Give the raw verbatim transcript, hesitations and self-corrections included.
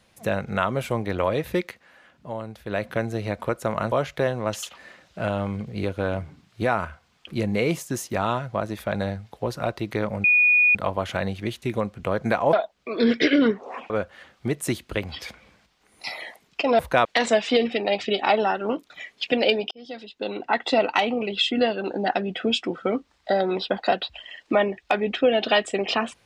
Ist der Name schon geläufig? Und vielleicht können Sie sich ja kurz am Anfang vorstellen, was ähm, Ihre, ja, Ihr nächstes Jahr quasi für eine großartige und auch wahrscheinlich wichtige und bedeutende Aufgabe mit sich bringt. Genau. Aufgabe. Erstmal vielen, vielen Dank für die Einladung. Ich bin Amy Kirchhoff, ich bin aktuell eigentlich Schülerin in der Abiturstufe. Ähm, ich mache gerade mein Abitur in der dreizehnten Klasse